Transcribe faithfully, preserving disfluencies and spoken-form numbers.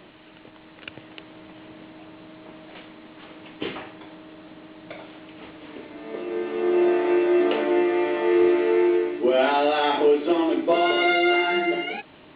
Well, I was on the borderline.